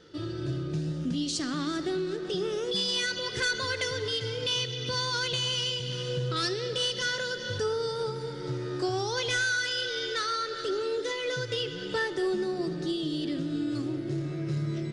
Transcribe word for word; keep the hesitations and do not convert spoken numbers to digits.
വിഷാദം തിങ്ങിയ മുഖമൊടു നിന്നെ പോലെ അന്തി കറുത്തു കോലായിൽ നാം തിങ്കളുദിപ്പതു നോക്കിയിരുന്നു.